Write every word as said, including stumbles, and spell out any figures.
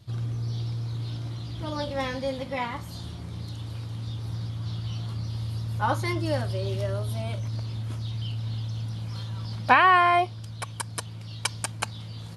rolling around in the grass. I'll send you a video of it. Bye.